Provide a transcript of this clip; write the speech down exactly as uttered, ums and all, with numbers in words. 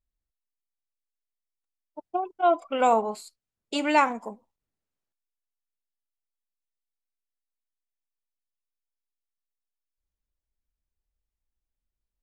Son dos globos y blanco.